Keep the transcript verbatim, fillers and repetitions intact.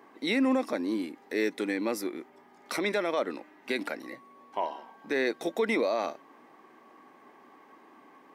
家の中にえっとねまず神棚があるの、玄関にね。はあ、でここには